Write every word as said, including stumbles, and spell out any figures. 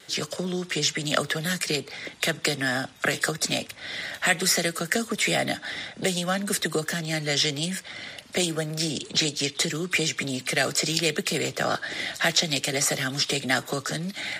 یقول و پێشبینی ئەو تۆ ناکرێت کە بگەنە ڕێکەوتنێک. هەردوو سەرۆکەکە گوتویانە بە هیوان گفتوگۆکانیان لە ژنیڤ پەیوەندی جێگیرتر و پێشبینی کراوتری لێ بکەوێتەوە، هەرچەندێکە لەسەر هەموو شتێک ناکۆکن